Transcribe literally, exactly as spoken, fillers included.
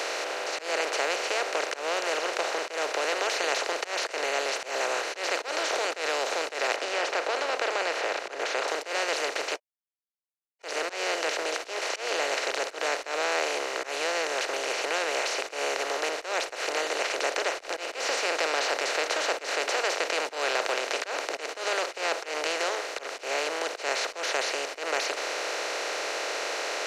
Soy Arantxa Vejia, portavoz del Grupo Juntero Podemos en las Juntas Generales de Álava. ¿Desde cuándo es juntero o juntera y hasta cuándo va a permanecer? Bueno, soy juntera desde el principio, desde mayo del dos mil quince y la legislatura acaba en mayo de dos mil diecinueve, así que de momento hasta final de legislatura. ¿De qué se siente más satisfecho, satisfecha de este tiempo en la política? De todo lo que he aprendido, porque hay muchas cosas y temas y